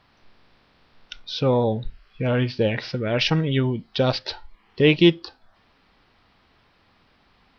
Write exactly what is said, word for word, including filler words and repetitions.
So here is the Excel version. You just take it,